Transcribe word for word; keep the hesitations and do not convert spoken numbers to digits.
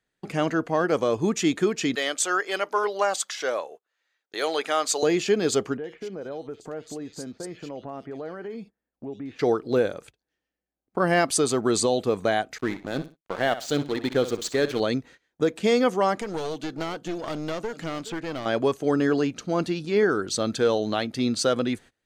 counterpart of a hoochie coochie dancer in a burlesque show. The only consolation is a prediction that Elvis Presley's sensational popularity will be short-lived. Perhaps as a result of that treatment, perhaps simply because of scheduling, the king of rock and roll did not do another concert in Iowa for nearly twenty years until nineteen seventy.